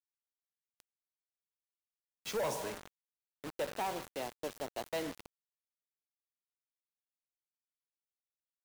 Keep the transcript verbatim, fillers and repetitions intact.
شو قصدي؟ انت بتعرف يا فرصة افندي